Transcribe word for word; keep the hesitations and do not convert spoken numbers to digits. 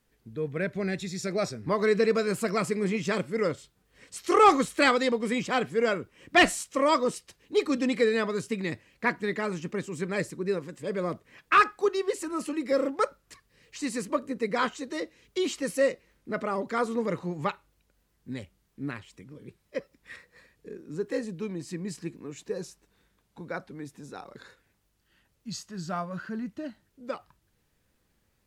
Добре, поне че си съгласен. Мога ли да не бъде съгласен, господин шарфюрер? Строгост трябва да има, господин шарфюрер. Без строгост никой до никъде няма да стигне. Както ни казваше през осемнайсета година в Фебелат. Ако ни ви се насоли гърбът, ще се смъкнете гащите и ще се, направо казано, върху ва... Не, нашите глави. За тези думи си мислих нощест, когато ме изтезавах. Изтезаваха ли те? Да.